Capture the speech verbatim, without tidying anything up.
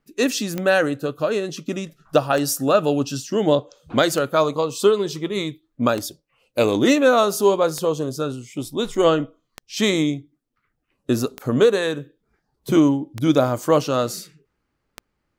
if she's married to a kohen, she could eat the highest level, which is truma, meiser akali kodesh. Certainly, she could eat meiser. She is permitted to do the hafrashas